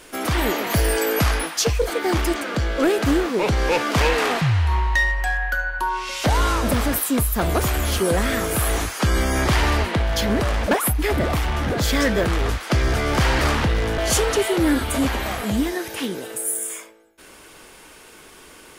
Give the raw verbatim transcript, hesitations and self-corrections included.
чихэр финансад radio. Давасын самбас шурас. Чамд бас надад шалдан. Шинжлэхийн амтыг Yellow Tailors.